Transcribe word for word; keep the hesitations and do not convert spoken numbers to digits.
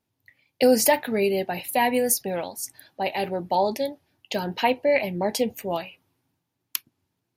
It was decorated by fabulous murals by Edward Baldwin, John Piper and Martin Foy.